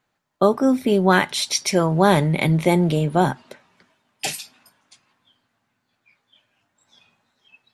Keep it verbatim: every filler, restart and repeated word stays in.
Ogilvy watched till one and then gave up.